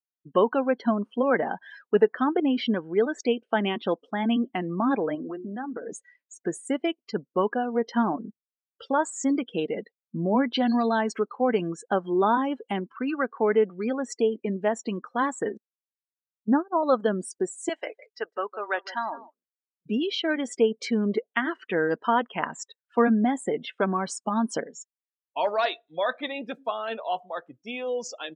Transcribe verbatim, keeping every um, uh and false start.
Boca Raton, Florida, with a combination of real estate financial planning and modeling with numbers specific to Boca Raton, plus syndicated, more generalized recordings of live and pre-recorded real estate investing classes, not all of them specific to Boca Raton. Be sure to stay tuned after the podcast for a message from our sponsors. All right, marketing to find off-market deals. I'm